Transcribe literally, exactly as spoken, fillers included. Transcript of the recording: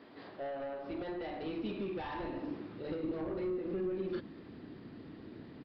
uh, cement and A C P panels. Uh, nowadays everybody